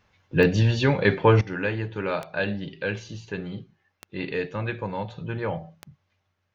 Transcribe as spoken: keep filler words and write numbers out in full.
La division est proche de l'ayatollah Ali al-Sistani et est indépendante de l'Iran.